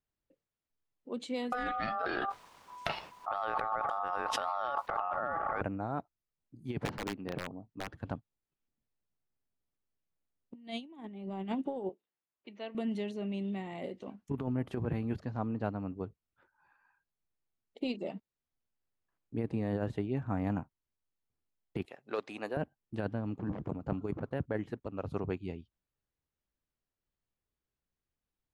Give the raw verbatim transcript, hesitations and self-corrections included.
पूछिए ऐसे। करना, ये पैसा भी नहीं दे रहा हूँ मैं, बात खत्म। नहीं मानेगा ना वो, इधर बंजर जमीन में आया है तो। तू दो मिनट चुप रहेंगी, उसके सामने ज्यादा मत बोल। ठीक है। भैया तीन हजार चाहिए, हाँ या ना? ठीक है, लो तीन हजार। ज्यादा हमको लूटो मत, हमको ही पता है बेल्ट से पंद्रह सौ रुपए की आई।